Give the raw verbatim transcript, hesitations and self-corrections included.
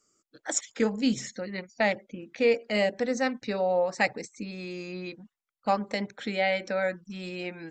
Ma sai che ho visto in effetti che eh, per esempio, sai, questi content creator di,